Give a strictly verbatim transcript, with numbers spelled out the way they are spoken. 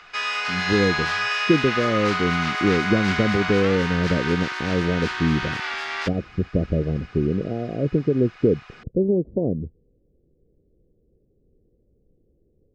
where the Grindelwald and, you know, young Dumbledore and all that. And I want to see that. That's the stuff I want to see. And I, I think it looks good. It looks fun.